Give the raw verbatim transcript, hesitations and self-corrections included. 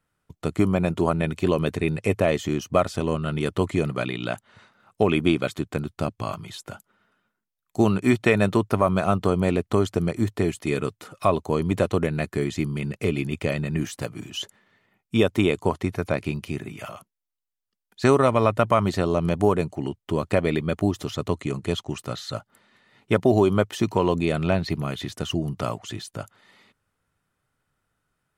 mutta kymmenen tuhannen kilometrin etäisyys Barcelonan ja Tokion välillä oli viivästyttänyt tapaamista. Kun yhteinen tuttavamme antoi meille toistemme yhteystiedot, alkoi mitä todennäköisimmin elinikäinen ystävyys, ja tie kohti tätäkin kirjaa. Seuraavalla tapaamisellamme vuoden kuluttua kävelimme puistossa Tokion keskustassa ja puhuimme psykologian länsimaisista suuntauksista,